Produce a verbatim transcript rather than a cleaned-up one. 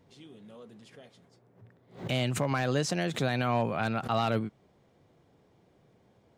You and no other distractions. And for my listeners, because I know a lot of